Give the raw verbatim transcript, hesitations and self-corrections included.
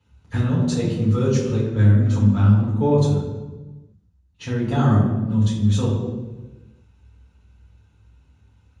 Cannot taking verge plate bearing tom bow and quarter. Cherry Garham noting result.